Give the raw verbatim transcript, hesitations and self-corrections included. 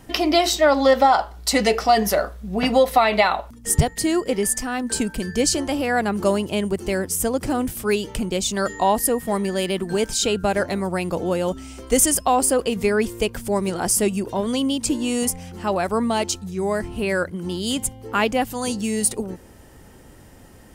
Conditioner live up to the cleanser? We will find out. Step two, it is time to condition the hair, and I'm going in with their silicone-free conditioner, also formulated with shea butter and moringa oil. This is also a very thick formula, so you only need to use however much your hair needs. I definitely used